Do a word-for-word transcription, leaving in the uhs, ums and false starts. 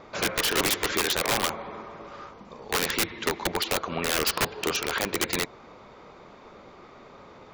A ver, por si lo veis, prefieres a Roma o en Egipto, cómo está la comunidad de los coptos, la gente que tiene